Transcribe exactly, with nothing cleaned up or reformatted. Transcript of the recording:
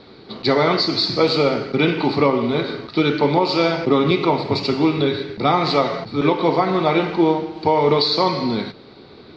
działający w sferze rynków rolnych, który pomoże rolnikom w poszczególnych branżach w lokowaniu na rynku po rozsądnych